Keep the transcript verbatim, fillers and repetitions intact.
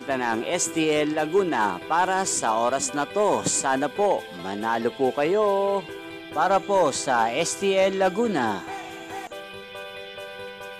ng S T L Laguna para sa oras na to. Sana po manalo po kayo para po sa S T L Laguna.